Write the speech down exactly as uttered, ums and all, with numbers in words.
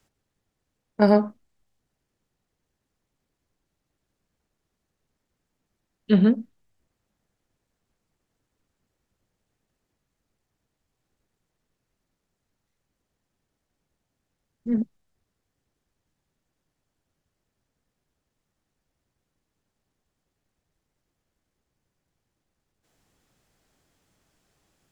Ajá. Ujú. Ujú.